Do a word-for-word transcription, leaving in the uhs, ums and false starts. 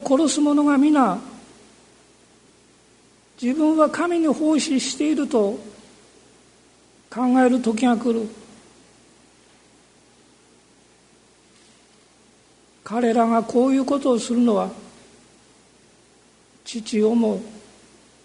殺す者が皆自分は神に奉仕していると考える時が来る。彼らがこういうことをするのは、父をも